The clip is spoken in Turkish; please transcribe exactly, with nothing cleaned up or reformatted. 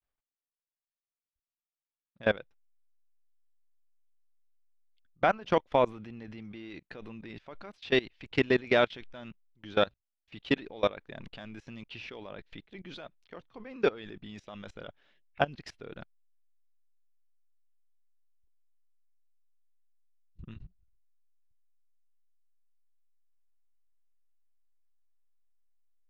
Evet. Ben de çok fazla dinlediğim bir kadın değil fakat şey fikirleri gerçekten güzel. Fikir olarak yani kendisinin kişi olarak fikri güzel. Kurt Cobain de öyle bir insan mesela. Hendrix de öyle. Hı.